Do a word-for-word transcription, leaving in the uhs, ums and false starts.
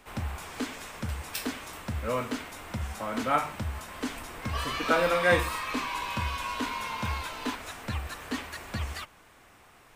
Yun. O, diba? Sugpitan nyo lang guys.